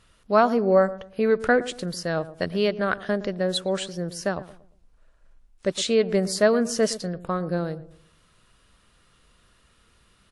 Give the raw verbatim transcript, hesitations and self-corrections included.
While he worked, he reproached himself that he had not hunted those horses himself. But she had been so insistent upon going.